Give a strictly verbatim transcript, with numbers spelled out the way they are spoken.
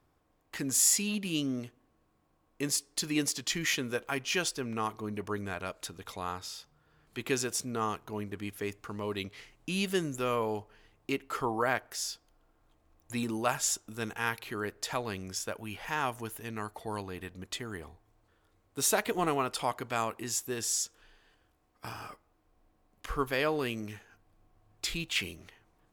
conceding to the institution that I just am not going to bring that up to the class because it's not going to be faith promoting, even though it corrects the less than accurate tellings that we have within our correlated material. The second one I want to talk about is this uh, prevailing teaching